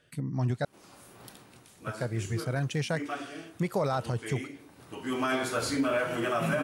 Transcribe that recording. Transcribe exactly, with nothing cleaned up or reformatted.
mondjuk kevésbé szerencsések. Mikor láthatjuk?